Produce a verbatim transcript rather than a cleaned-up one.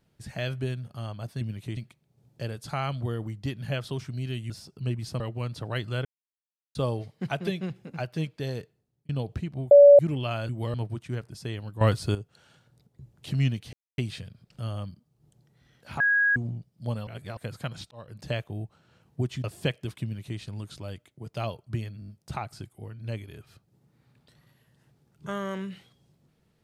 have been. Um, I think communication at a time where we didn't have social media, you maybe someone to write letters. So I think I think that, you know, people utilize word of what you have to say in regards to communication. Um, how you want to like, kind of start and tackle what you effective communication looks like without being toxic or negative. Um,